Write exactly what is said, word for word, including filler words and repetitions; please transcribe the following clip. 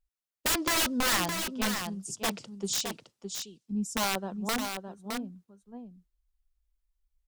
One day the man began to inspect the sheep, and he saw that one was lame.